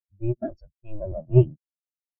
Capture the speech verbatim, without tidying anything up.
defensive team in the league.